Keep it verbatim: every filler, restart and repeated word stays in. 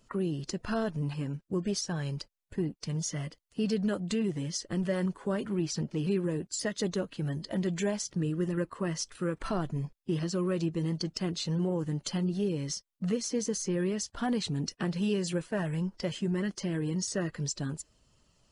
agree to pardon him will be signed, Putin said. He did not do this, and then quite recently he wrote such a document and addressed me with a request for a pardon. He has already been in detention more than ten years. This is a serious punishment, and he is referring to humanitarian circumstance.